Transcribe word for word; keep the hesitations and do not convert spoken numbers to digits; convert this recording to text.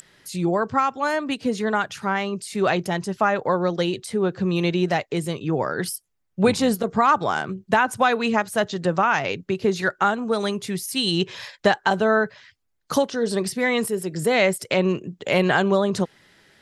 it's your problem because you're not trying to identify or relate to a community that isn't yours, which mm-hmm. is the problem. That's why we have such a divide, because you're unwilling to see that other cultures and experiences exist and and unwilling to